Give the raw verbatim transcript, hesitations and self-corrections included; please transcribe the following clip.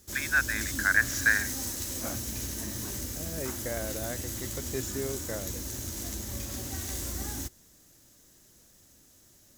A vida dele, cara, é sério. Ai, caraca, o que aconteceu, cara?